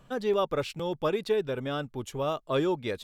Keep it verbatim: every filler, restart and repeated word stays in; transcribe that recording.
જેવા પ્રશ્નો પરિચય દરમિયાન પૂછવા અયોગ્ય છે.